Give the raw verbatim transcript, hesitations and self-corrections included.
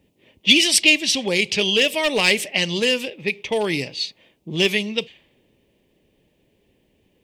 Jesus gave us a way to live our life and live victorious, living the